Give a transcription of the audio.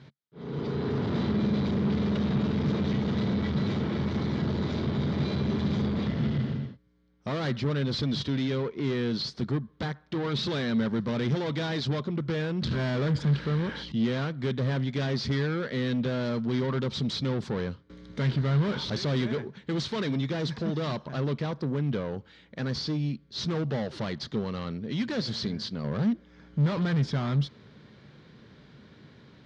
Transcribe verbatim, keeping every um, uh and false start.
All right, joining us in the studio is the group Backdoor Slam, everybody. Hello, guys. Welcome to Bend. Hello. Thank you very much. Yeah, good to have you guys here, and uh, we ordered up some snow for you. Thank you very much. I saw you go. It was funny, when you guys pulled up, I look out the window, and I see snowball fights going on. You guys have seen snow, right? Not many times.